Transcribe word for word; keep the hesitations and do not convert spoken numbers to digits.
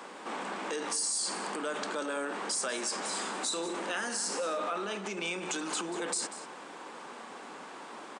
its product color size. So as uh, unlike the name drill through, it's